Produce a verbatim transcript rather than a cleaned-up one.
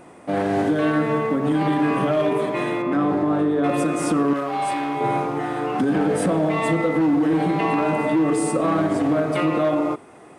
There, when you needed help, now my absence surrounds you. Bitter tones with every waking breath, your sighs went without